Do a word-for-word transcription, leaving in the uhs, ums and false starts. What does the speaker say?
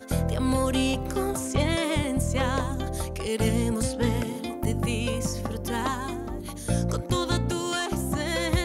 de amor y conciencia. Queremos verte disfrutar con toda tu esencia.